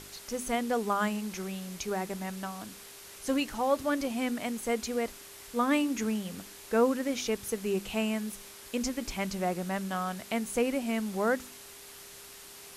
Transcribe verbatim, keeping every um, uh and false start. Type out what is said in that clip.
to send a lying dream to Agamemnon. So he called one to him and said to it, "Lying dream, go to the ships of the Achaeans, into the tent of Agamemnon, and say to him word